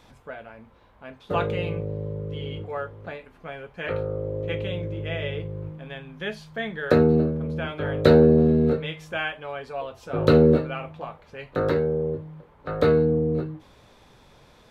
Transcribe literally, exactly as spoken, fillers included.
fret. I'm I'm plucking the, or playing, playing the pick, picking the A, and then this finger comes down there and makes that noise all itself without a pluck. See?